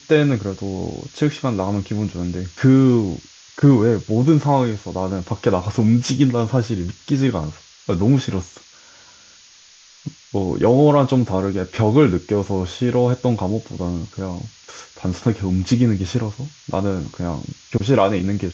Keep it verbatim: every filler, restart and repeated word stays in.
때는 그래도 체육 시간 나가면 기분 좋은데 그 그 외 모든 상황에서 나는 밖에 나가서 움직인다는 사실이 믿기지가 않았어. 너무 싫었어. 뭐 영어랑 좀 다르게 벽을 느껴서 싫어했던 과목보다는 그냥 단순하게 움직이는 게 싫어서 나는 그냥 교실 안에 있는 게